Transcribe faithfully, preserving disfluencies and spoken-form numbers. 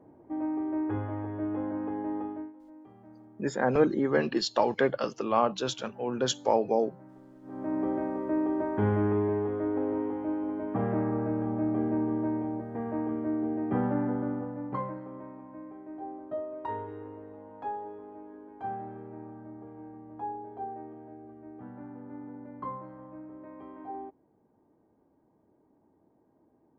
This annual event is touted as the largest and oldest powwow.